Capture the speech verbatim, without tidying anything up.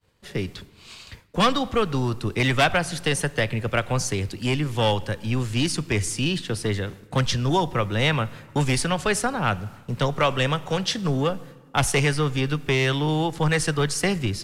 Perfeito. Quando o produto ele vai para assistência técnica para conserto e ele volta e o vício persiste, ou seja, continua o problema, o vício não foi sanado. Então o problema continua a ser resolvido pelo fornecedor de serviço.